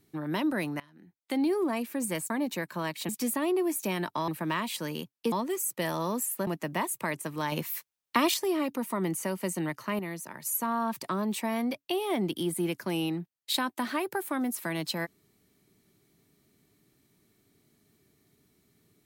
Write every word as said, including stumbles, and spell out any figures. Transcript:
remembering them. The new Life Resist furniture collection is designed to withstand all from Ashley. Is all the spills, slim with the best parts of life. Ashley high-performance sofas and recliners are soft, on-trend, and easy to clean. Shop the high-performance furniture